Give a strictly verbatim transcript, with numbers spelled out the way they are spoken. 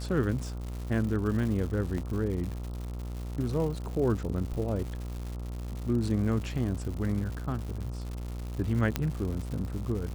servants, and there were many of every grade, he was always cordial and polite, losing no chance of winning their confidence, that he might influence them for good.